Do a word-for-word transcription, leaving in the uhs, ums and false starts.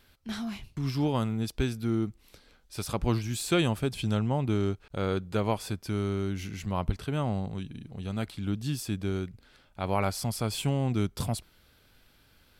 Ah ouais. Toujours une espèce de... Ça se rapproche du seuil, en fait, finalement, de, euh, d'avoir cette... Euh, je, je me rappelle très bien, il y en a qui le disent, c'est d'avoir la sensation de trans...